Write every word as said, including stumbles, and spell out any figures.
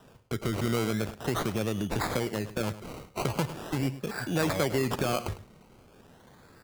because you know when they're close together they just fight like that. Nice big age that.